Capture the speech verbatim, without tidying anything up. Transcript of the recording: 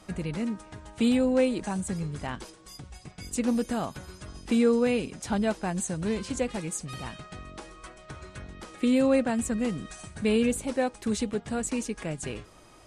드리는 브이오에이 방송입니다. 지금부터 브이오에이 저녁 방송을 시작하겠습니다. 브이오에이 방송은 매일 새벽 두 시부터 세 시까지